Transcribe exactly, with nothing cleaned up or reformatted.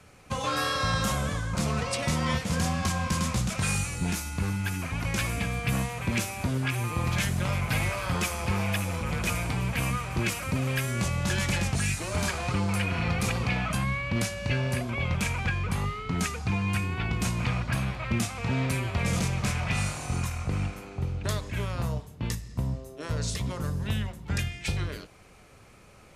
That girl, yeah, she got a real big